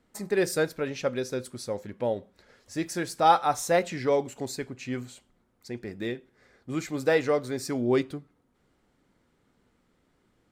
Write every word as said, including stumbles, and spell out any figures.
interessantes pra gente abrir essa discussão, Filipão. Sixers está a sete jogos consecutivos sem perder. Nos últimos dez jogos venceu oito.